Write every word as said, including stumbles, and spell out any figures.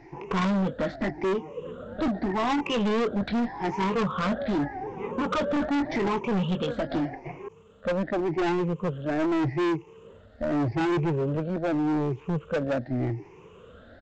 गांव में दस्तक दे तो दुआओं के लिए उठे हजारों हाथ भी मुकद्दर को चुनौती नहीं दे सके। कभी कभी क्या है कि कुछ राय ऐसी इंसान की जिंदगी पर महसूस कर जाती है